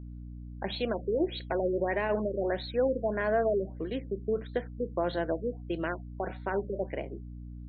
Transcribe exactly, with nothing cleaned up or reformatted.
Així mateix, elaborarà una relació ordenada de les sol·licituds que es proposa desestimar per falta de crèdit.